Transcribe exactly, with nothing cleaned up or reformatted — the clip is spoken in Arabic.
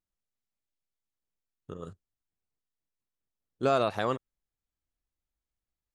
آه. لا لا الحيوان.